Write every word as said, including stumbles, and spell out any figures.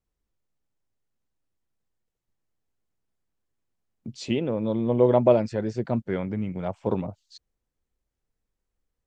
Sí, no, no, no logran balancear ese campeón de ninguna forma.